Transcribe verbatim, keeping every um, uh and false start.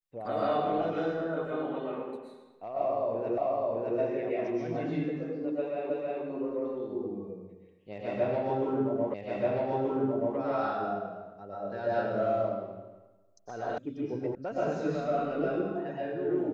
ف اه، كل الناس بتتفق على العقد. اه لا اه لا فاهم يعني، وجومانجي اللي انت بتقوله ده فاهم فاهم كله برضه. يعني يعني فاهم هو كله بيبقى مر... يعني فاهم هو كله بيبقى مبني على على بتاع ده، على على ستوديو كوميت. بس بس فاغلبيتهم هيعملوا